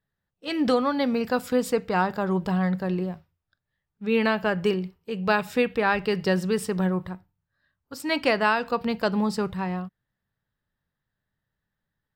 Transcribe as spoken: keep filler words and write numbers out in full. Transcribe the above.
इन दोनों ने मिलकर फिर से प्यार का रूप धारण कर लिया। वीणा का दिल एक बार फिर प्यार के जज्बे से भर उठा। उसने केदार को अपने कदमों से उठाया